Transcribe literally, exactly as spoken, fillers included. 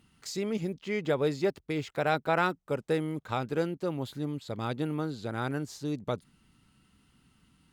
قسیمہٕ ہندچہِ جوازِیت پیش کران کران کٔر تٔمۍ خاندرن تہٕ مُسلم سماجن منٛز زنانَن سۭتۍ بد